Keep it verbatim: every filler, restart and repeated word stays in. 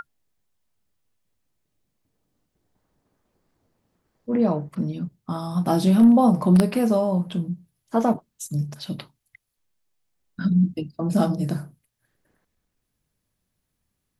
코리아 오픈이요. 아, 나중에 한번 검색해서 좀 찾아보겠습니다, 저도. 네, 감사합니다.